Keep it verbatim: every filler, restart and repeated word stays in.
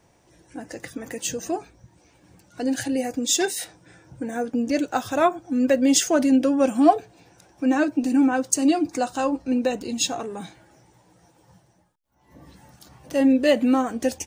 هكا كيف ما كتشوفوا. غادي نخليها تنشف ونعاود ندير الاخرى، ومن بعد ما ينشفوا غادي ندورهم ونعاود ندهنهم عاوتاني ونتلاقاو من بعد ان شاء الله. حتى من بعد ما درت